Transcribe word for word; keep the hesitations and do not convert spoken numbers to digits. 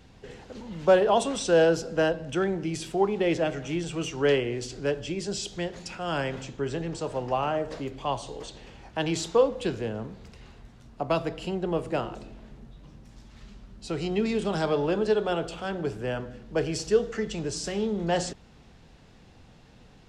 But it also says that during these forty days after Jesus was raised, that Jesus spent time to present himself alive to the apostles. And he spoke to them about the kingdom of God. So he knew he was going to have a limited amount of time with them, but he's still preaching the same message.